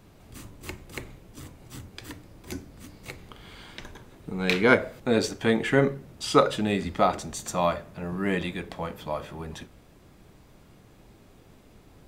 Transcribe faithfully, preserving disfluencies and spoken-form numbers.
And there you go, there's the pink shrimp. Such an easy pattern to tie and a really good point fly for winter.